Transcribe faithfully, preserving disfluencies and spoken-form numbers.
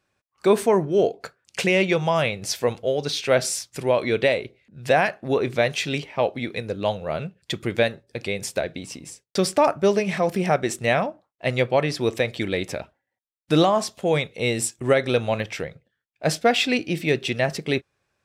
Go for a walk. Clear your minds from all the stress throughout your day. That will eventually help you in the long run to prevent against diabetes. So start building healthy habits now, and your bodies will thank you later. The last point is regular monitoring. Especially if you're genetically